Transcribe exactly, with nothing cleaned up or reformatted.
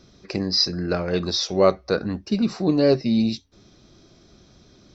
Akken selleɣ i leṣwat n tilifunat i yeččuren.